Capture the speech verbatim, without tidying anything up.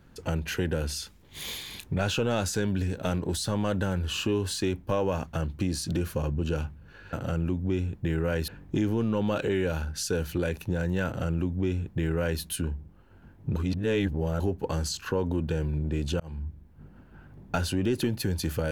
and traders. National Assembly and Osama Dan show say power and peace dey for Abuja, and Lugbe dey rise. Even normal area sef like Nyanya and Lugbe dey rise too. He dey one hope and struggle them dey jam. As we dey twenty twenty-five,